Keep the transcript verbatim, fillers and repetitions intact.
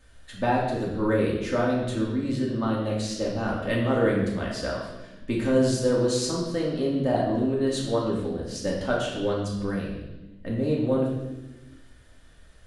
back to the parade, trying to reason my next step out, and muttering to myself, because there was something in that luminous wonderfulness that touched one's brain, and made one